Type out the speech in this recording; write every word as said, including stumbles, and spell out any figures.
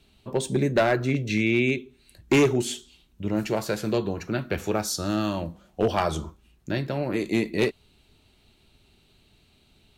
a possibilidade de erros durante o acesso endodôntico, né? Perfuração ou rasgo, né? Então, é, é,